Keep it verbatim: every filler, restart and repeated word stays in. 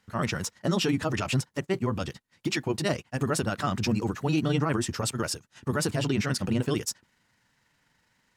car insurance, and they'll show you coverage options that fit your budget. Get your quote today at Progressive dot com to join the over twenty-eight million drivers who trust Progressive. Progressive Casualty Insurance Company and Affiliates.